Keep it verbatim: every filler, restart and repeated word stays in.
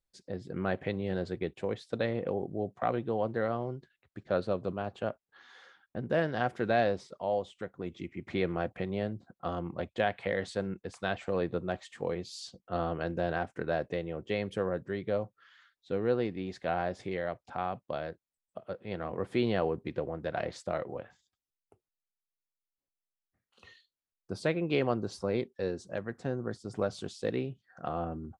is, in my opinion, is a good choice today. It will, will probably go under-owned because of the matchup. And then after that, it's all strictly G P P, in my opinion. Um, like Jack Harrison, it's naturally the next choice. Um, and then after that, Daniel James or Rodrigo. So really these guys here up top, but, uh, you know, Rafinha would be the one that I start with. The second game on the slate is Everton versus Leicester City. Um,